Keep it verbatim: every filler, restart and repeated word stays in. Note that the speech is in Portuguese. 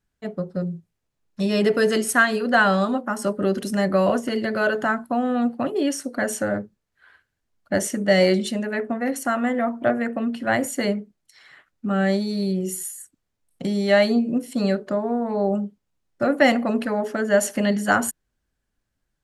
época. E aí depois ele saiu da AMA, passou por outros negócios, e ele agora tá com, com isso, com essa, com essa ideia. A gente ainda vai conversar melhor para ver como que vai ser. Mas, e aí, enfim, eu tô, tô vendo como que eu vou fazer essa finalização.